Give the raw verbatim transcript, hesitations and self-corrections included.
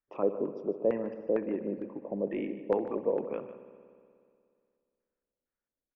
title to the famous Soviet musical comedy Volga Volga.